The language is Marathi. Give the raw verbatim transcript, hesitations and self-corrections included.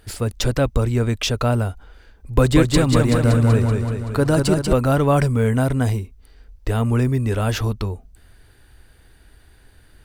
स्वच्छता पर्यवेक्षकाला बजेटच्या मर्यादांमुळे कदाचित पगारवाढ मिळणार नाही, त्यामुळे मी निराश होतो.